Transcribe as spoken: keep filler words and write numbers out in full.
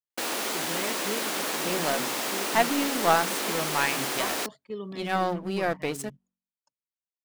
Caleb, have you lost your mind yet? You know, we are basically